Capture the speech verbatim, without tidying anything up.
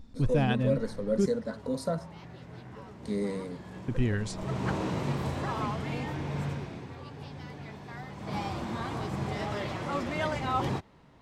with that and resolver ciertas cosas que appears.